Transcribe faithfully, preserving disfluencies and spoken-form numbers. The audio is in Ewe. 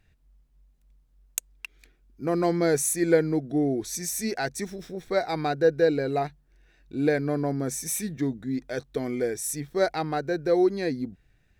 Nɔnɔme si le nogo sisi atiƒuƒu ƒe amadede le la, le nɔnɔme sisi dzogoe etɔ̃ le si ƒe amadedewo nye yibɔ.